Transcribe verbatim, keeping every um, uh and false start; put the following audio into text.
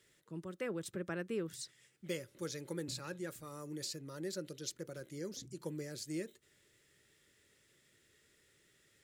Com porteu els preparatius? Bé, doncs hem començat ja fa unes setmanes amb tots els preparatius i com bé has dit,